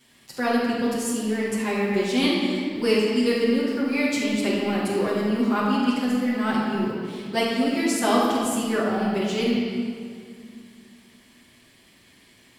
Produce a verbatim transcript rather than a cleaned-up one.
for other people to see your entire vision with either the new career change that you want to do or the new hobby, because they're not you. Like, you yourself can see your own vision